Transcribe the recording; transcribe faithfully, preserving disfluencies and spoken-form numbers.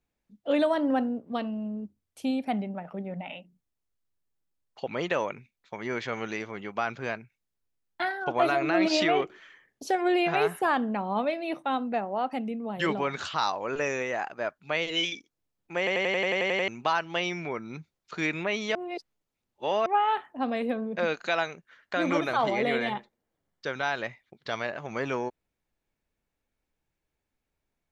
เอ้ยแล้ววันวันวันที่แผ่นดินไหวคุณอยู่ไหนผมไม่โดนผมอยู่ชลบุรีผมอยู่บ้านเพื่อนอ้าวแต่ชผมกำลังลบุรีไม่นั่งชิลชลบุรีไม่ฮะสั่นหนอไม่มีความแบบว่าแผ่นดินไหวหรออยู่บนเขาเลยอ่ะแบบไม่ได้ไม่บ้านไม่หมุนพื้นไม่ยกเฮ้ยโอ้ยว่าทำไมชลบุรีเออกำลังกำลังดูหนังอยู่บนเขาผีกันอยู่เลยอะไรเนี่ยจำได้เลยผมจำไม่ผมไม่รู้